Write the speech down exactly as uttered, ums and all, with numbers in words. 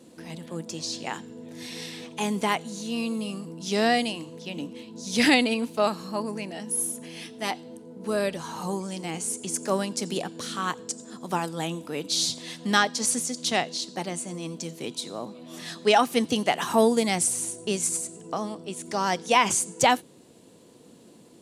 incredible dish here. And that yearning, yearning, yearning, yearning for holiness, that word holiness is going to be a part of our language, not just as a church, but as an individual. We often think that holiness is, oh, is God. Yes, definitely.